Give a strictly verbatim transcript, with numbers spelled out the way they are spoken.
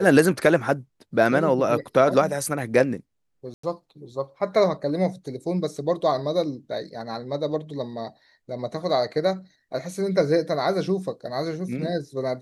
فعلا لازم تكلم حد بامانه، لازم والله أنا تكلم كنت قاعد لوحدي اه. حاسس ان انا هتجنن. بالظبط بالظبط، حتى لو هتكلمه في التليفون، بس برضو على المدى ال- يعني على المدى برضو، لما لما تاخد على كده هتحس ان انت زهقت. انا عايز اشوفك، انا عايز اشوف مم. ناس بني